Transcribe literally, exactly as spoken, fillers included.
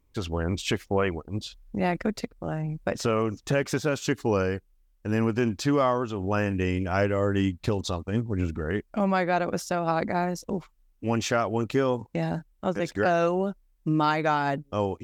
Texas wins, Chick-fil-A wins. Yeah, go Chick-fil-A. But so Texas has Chick-fil-A, and then within two hours of landing, I'd already killed something, which is great. Oh my God, it was so hot, guys. Oof. One shot, one kill. Yeah. I was That's like, great. oh my God. Oh,